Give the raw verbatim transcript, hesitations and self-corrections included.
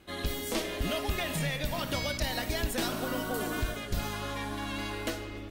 nokungenzeki kodwa kodwa kuyenzeka uNkulunkulu.